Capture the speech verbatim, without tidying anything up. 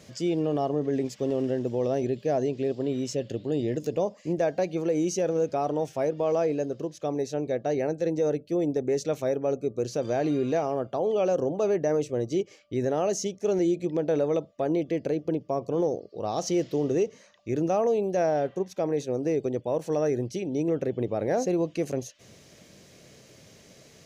வச்சு இன்னும் normal buildings கொஞ்சம் ஒன்று ரெண்டு போல் தான் இருக்குது. அதையும் கிளியர் பண்ணி ஈஸியாக ட்ரிப்பிளும் எடுத்துட்டோம். இந்த அட்டாக் இவ்வளோ ஈஸியாக இருந்தது காரணம் ஃபயர் பாலா இல்லை இந்த ட்ரூப்ஸ் காம்பினேஷன் கேட்டால் எனக்கு தெரிஞ்ச வரைக்கும் இந்த பேஸில் ஃபயர் பாலுக்கு பெருசாக வேல்யூ இல்லை. ஆனால் டவுன் ஹாலை ரொம்பவே டேமேஜ் பண்ணிச்சு. இதனால் சீக்கிரம் இந்த ஈக்யூப்மெண்ட்டை லெவலப் பண்ணிவிட்டு ட்ரை பண்ணி பார்க்கணுன்னு ஒரு ஆசையை தூண்டுது. இருந்தாலும் இந்த ட்ரூப்ஸ் காம்பினேஷன் வந்து கொஞ்சம் பவர்ஃபுல்லாக தான் இருந்துச்சு. நீங்களும் ட்ரை பண்ணி பாருங்கள். சரி, ஓகே ஃப்ரெண்ட்ஸ்.